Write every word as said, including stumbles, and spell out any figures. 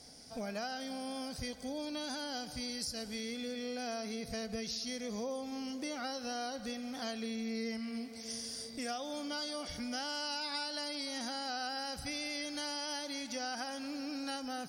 ولا ينفقونها في سبيل الله فبشرهم بعذاب أليم يوم يحمى عليها في نار جهنم